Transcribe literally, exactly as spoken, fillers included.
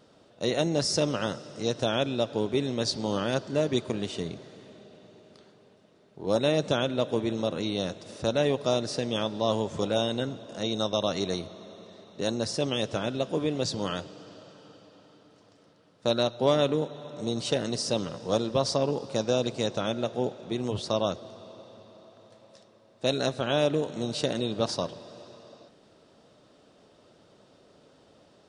أي أن السمع يتعلق بالمسموعات لا بكل شيء، ولا يتعلق بالمرئيات، فلا يقال سمع الله فلانا أي نظر إليه، لأن السمع يتعلق بالمسموعات. فالأقوال من شأن السمع، والبصر كذلك يتعلق بالمبصرات، فالأفعال من شأن البصر.